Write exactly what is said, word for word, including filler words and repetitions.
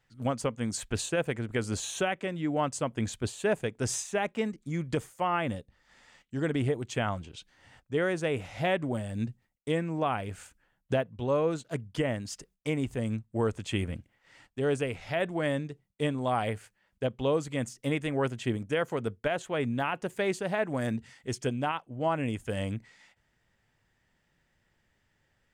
want something specific is because the second you want something specific, the second you define it, you're going to be hit with challenges. There is a headwind in life that blows against anything worth achieving. There is a headwind in life that blows against anything worth achieving. Therefore, the best way not to face a headwind is to not want anything.